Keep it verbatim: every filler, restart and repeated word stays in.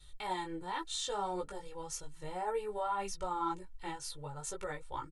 and that showed that he was a very wise bug as well as a brave one.